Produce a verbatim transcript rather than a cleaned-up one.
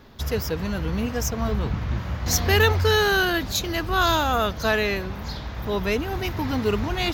Știu, să vină duminică să mă duc. Sperăm că cineva care o veni, o veni cu gânduri bune